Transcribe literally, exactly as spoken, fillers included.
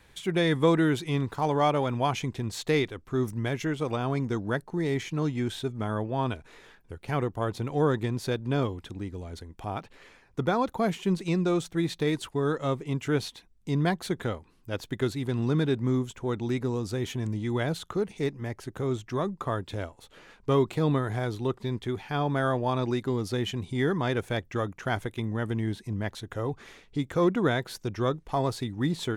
Yesterday, voters in Colorado and Washington state approved measures allowing the recreational use of marijuana. Their counterparts in Oregon said no to legalizing pot. The ballot questions in those three states were of interest in Mexico. That's because even limited moves toward legalization in the U S could hit Mexico's drug cartels. Bo Kilmer has looked into how marijuana legalization here might affect drug trafficking revenues in Mexico. He co-directs the Drug Policy Research